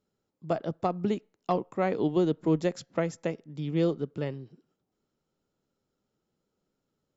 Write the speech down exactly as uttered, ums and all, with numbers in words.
but a public outcry over the project's price tag derailed the plan